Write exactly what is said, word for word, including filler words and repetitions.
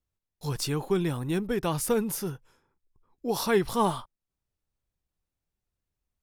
我结婚两年被打三次，我害怕。